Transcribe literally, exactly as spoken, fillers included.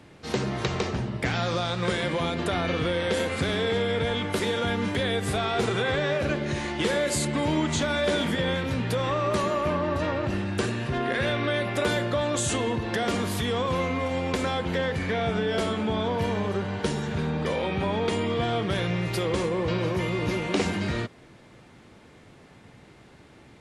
Cada nuevo atardecer el cielo empieza a arder y escucha el viento que me trae con su canción una queja de amor como un lamento.